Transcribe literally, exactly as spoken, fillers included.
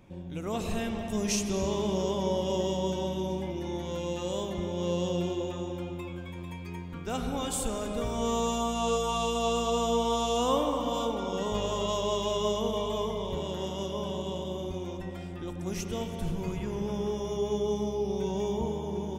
لروحم قشتو ده صدا لقشتو